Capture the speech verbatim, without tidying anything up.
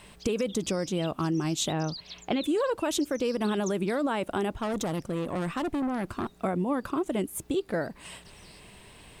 David DiGiorgio on my show. And if you have a question for David on how to live your life unapologetically or how to be more a, or a more confident speaker,